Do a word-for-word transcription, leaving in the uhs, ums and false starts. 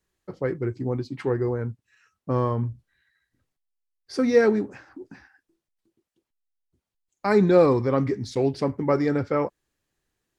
fight, but if you wanted to see Troy go in. Um, so yeah, we. I know that I'm getting sold something by the N F L.